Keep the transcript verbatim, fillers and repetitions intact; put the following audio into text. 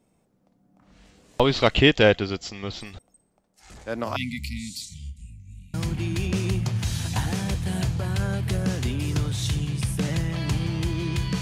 Hobbys Rakete hätte sitzen müssen. Er hat noch eingekillt.